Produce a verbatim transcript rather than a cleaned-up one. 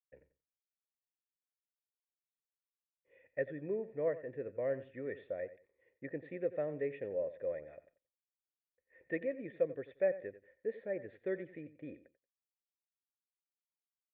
As we move north into the Barnes Jewish site, you can see the foundation walls going up. To give you some perspective, this site is thirty feet deep.